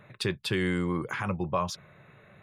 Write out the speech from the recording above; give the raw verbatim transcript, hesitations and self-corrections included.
to Hannibal Barca.